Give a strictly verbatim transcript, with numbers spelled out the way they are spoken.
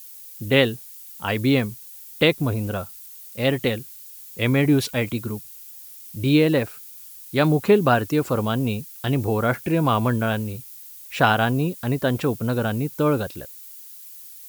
Del, IBN, tack Mahindra, Airtel, Amadeus IT group, DLF ह्या मुखेल भारतीय फर्मांनी आनी भोवराष्ट्रीय म्हामंडळांनी शारांनी आनी तांच्या उपनगरांनी तळ घातल्यात.